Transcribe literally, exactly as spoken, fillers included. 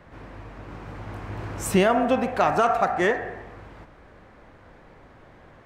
সিয়াম যদি কাজা থাকে